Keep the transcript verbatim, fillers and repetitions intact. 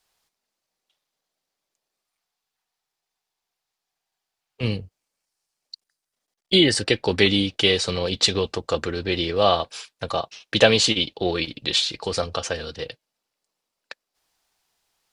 うん。いいですよ。結構ベリー系、そのイチゴとかブルーベリーは、なんかビタミン C 多いですし、抗酸化作用で。